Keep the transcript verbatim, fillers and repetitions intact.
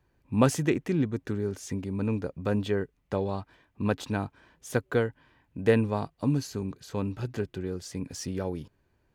ꯃꯁꯤꯗ ꯏꯇꯤꯜꯂꯤꯕ ꯇꯨꯔꯦꯜꯁꯤꯡꯒꯤ ꯃꯅꯨꯡꯗ ꯕꯟꯖꯔ, ꯇꯋꯥ, ꯃꯆꯅꯥ, ꯁꯛꯀꯔ, ꯗꯦꯟꯋꯥ ꯑꯃꯁꯨꯡ ꯁꯣꯟꯚꯗ꯭ꯔ ꯇꯨꯔꯦꯜꯁꯤꯡ ꯑꯁꯤ ꯌꯥꯎꯏ꯫